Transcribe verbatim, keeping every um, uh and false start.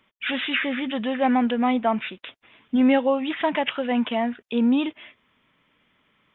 Je suis saisie de deux amendements identiques, numéros huit cent quatre-vingt-quinze et mille